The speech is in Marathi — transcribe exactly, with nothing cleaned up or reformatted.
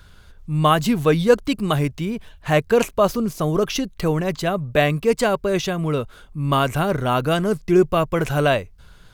माझी वैयक्तिक माहिती हॅकर्सपासून संरक्षित ठेवण्याच्या बँकेच्या अपयशामुळं माझा रागानं तिळपापड झालाय.